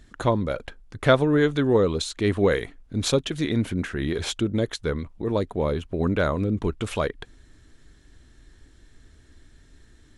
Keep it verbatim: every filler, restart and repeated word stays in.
Combat. The cavalry of the royalists gave way, and such of the infantry as stood next them were likewise borne down and put to flight.